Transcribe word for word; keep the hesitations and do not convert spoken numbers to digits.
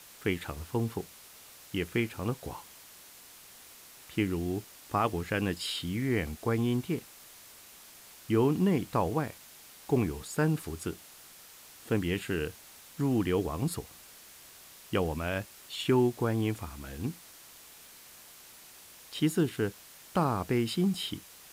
非常的丰富，也非常的广。譬如法鼓山的祈愿观音殿，由内到外共有三幅字，分别是入流王所，要我们修观音法门；其次是大悲心起，